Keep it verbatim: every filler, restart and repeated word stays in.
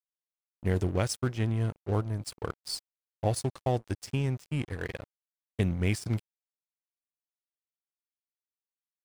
near the West Virginia Ordnance Works, also called the T N T area, in Mason